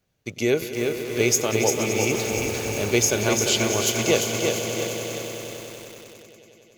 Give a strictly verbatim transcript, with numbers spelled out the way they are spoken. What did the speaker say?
to give, give based on what we need and based on how much He wants to give.